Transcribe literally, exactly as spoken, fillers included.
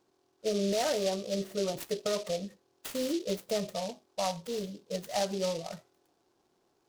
In Merriam-influenced broken, T is dental while D is alveolar.